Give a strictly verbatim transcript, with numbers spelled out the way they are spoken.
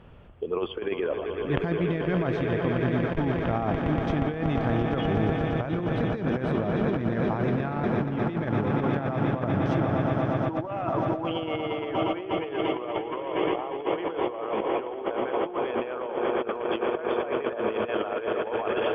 ကျွန်တော်ဆွေးနွေးကြတာပါရခိုင်ပြည်နယ်အတွင်းမှာရှိတဲ့ community တစ်ခုကသူချင်းတွဲနေထိုင်ရေးအတွက်ကိုဘာလို့ဖြစ်တဲ့လဲဆိုတာဒီအနေနဲ့ဘာတွေများအညီပေးမယ်လို့ပြောကြတာပြောတာရှိပါဘူးသူကအကူအညီပေးမယ်ဆိုတာကိုတော့ဘာလို့ပေးမယ်ဆိုတာတော့မပြောဘူးဒါပေမဲ့သူ့အနေနဲ့တော့ကျွန်တော်ဒီ website နဲ့အနေနဲ့လာတဲ့